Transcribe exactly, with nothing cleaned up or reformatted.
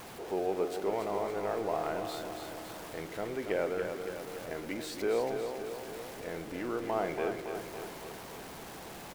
pull that's going on in our lives and come together and be still and be reminded